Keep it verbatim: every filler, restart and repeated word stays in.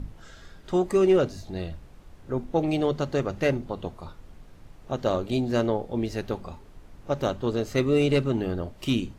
東京にはですね、六本木の例えば店舗とか、あとは銀座のお店とか、あとは当然セブンイレブンのような大きい